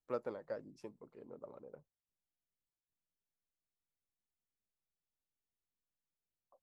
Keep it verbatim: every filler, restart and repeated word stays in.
plata en la calle y siento que no es la manera.